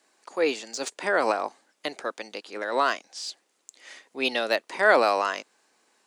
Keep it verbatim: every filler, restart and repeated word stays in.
equations of parallel and perpendicular lines. We know that parallel lines